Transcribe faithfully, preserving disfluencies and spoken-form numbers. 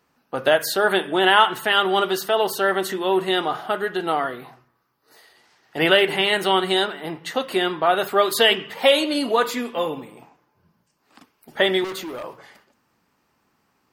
But that servant went out and found one of his fellow servants who owed him a hundred denarii. And he laid hands on him and took him by the throat, saying, pay me what you owe me. Pay me what you owe.